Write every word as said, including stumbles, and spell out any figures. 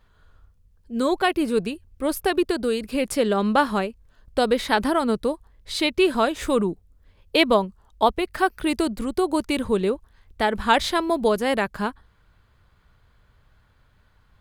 নৌকাটি যদি প্রস্তাবিত দৈর্ঘ্যের চেয়ে লম্বা হয়, তবে সাধারণত সেটি হয় সরু এবং অপেক্ষাকৃত দ্রুতগতির হলেও তার ভারসাম্য বজায় রাখা।